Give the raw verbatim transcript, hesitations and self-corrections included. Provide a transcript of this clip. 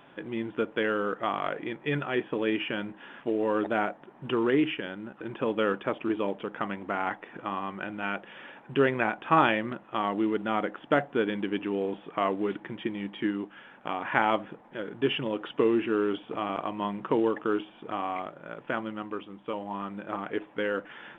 It means that they're uh, in, in isolation for that duration until their test results are coming back, um, and that during that time, uh, we would not expect that individuals uh, would continue to uh, have additional exposures uh, among coworkers, uh, family members, and so on uh, if they're